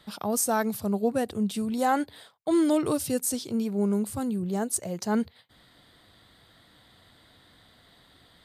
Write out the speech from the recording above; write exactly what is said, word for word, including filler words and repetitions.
nach Aussagen von Robert und Julian um null Uhr vierzig in die Wohnung von Julians Eltern.